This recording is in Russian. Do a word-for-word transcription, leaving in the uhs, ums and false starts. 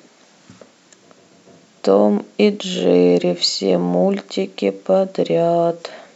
том и джерри все мультики подряд